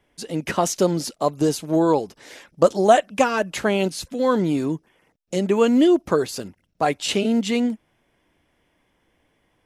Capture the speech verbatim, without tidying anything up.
and customs of this world, but let God transform you into a new person by changing